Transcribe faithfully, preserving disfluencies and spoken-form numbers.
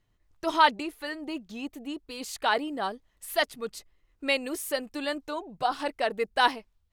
ਤੁਹਾਡੀ ਫ਼ਿਲਮ ਦੇ ਗੀਤ ਦੀ ਪੇਸ਼ਕਾਰੀ ਨਾਲ ਸੱਚਮੁੱਚ ਮੈਨੂੰ ਸੰਤੁਲਨ ਤੋਂ ਬਾਹਰ ਕਰ ਦਿੱਤਾ ਹੈ।